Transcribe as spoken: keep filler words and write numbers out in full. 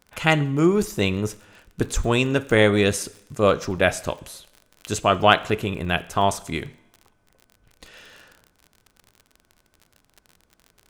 can move things between the various virtual desktops just by right-clicking in that task view.